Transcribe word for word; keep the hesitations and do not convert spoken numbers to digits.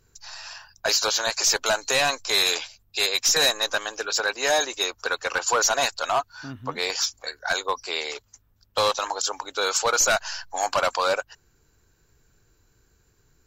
Hay situaciones que se plantean que, que exceden netamente lo salarial, y que pero que refuerzan esto, ¿no? Uh-huh. Porque es algo que todos tenemos que hacer un poquito de fuerza como para poder